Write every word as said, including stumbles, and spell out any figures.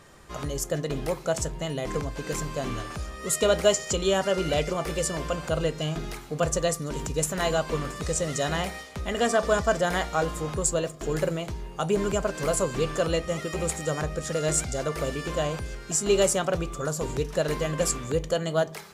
अपने इसके अंदर इंपोर्ट कर सकते हैं लाइटरूम एप्लीकेशन के अंदर। उसके बाद गाइस चलिए यहाँ पे अभी लाइटरूम एप्लीकेशन ओपन कर लेते हैं। ऊपर से गाइस नोटिफिकेशन आएगा, आपको नोटिफिकेशन में जाना है एंड गाइस आपको यहाँ पर जाना है ऑल फोटोज़ वाले फोल्डर में। अभी हम लोग यहाँ पर थोड़ा सा वेट कर लेते हैं क्योंकि दोस्तों जो हमारा पिक्चर है गाइस ज़्यादा क्वालिटी का है, इसलिए गाइस यहाँ पर अभी थोड़ा सा वेट कर लेते हैं। एंड गाइस वेट करने के बाद